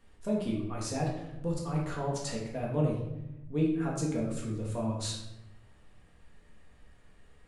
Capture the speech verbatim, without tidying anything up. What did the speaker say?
"Thank you," I said, "but I can't take their money." We had to go through the farce.